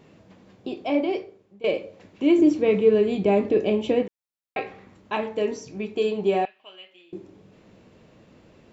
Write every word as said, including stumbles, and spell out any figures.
It added that this is regularly done to ensure that strike items retain their quality.